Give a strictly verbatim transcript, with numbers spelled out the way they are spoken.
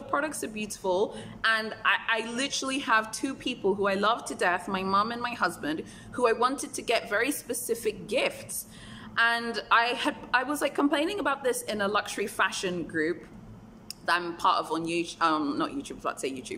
products are beautiful, and I, I literally have two people who I love to death, my mom and my husband, who I wanted to get very specific gifts. And I had I was like complaining about this in a luxury fashion group that I'm part of on YouTube, um, not YouTube, let's say YouTube,